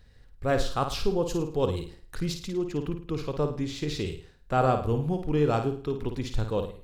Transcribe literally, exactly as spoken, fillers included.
প্রায় সাতশো বছর পরে খ্রিষ্টীয় চতুর্থ শতাব্দীর শেষে তারা ব্রহ্মপুরে রাজত্ব প্রতিষ্ঠা করে।